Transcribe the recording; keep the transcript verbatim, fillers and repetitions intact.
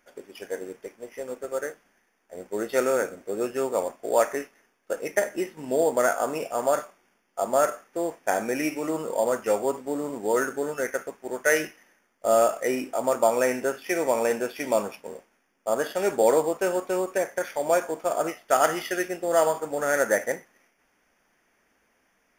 কিছু সেটা কিছু টেকনিশিয়ান হতে পারে, আমি পরিচালক, একজন প্রযোজক, আমার কো আর্টিস্ট। তো এটা ইজ মোর মানে আমি আমার আমার তো ফ্যামিলি বলুন, আমার জগৎ বলুন, ওয়ার্ল্ড বলুন, এটা তো পুরোটাই এই আমার বাংলা ইন্ডাস্ট্রির ও বাংলা ইন্ডাস্ট্রির মানুষগুলো। তাদের সঙ্গে বড় হতে হতে হতে একটা সময় কোথাও আমি স্টার হিসেবে কিন্তু ওরা আমাকে মনে হয় না দেখেন।